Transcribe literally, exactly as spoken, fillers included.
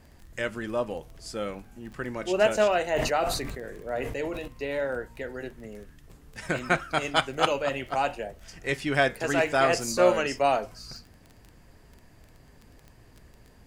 every level. So you pretty much. Well, that's touched... how I had job security, right? They wouldn't dare get rid of me in, in the middle of any project if you had three thousand bugs. Because I had so many bugs.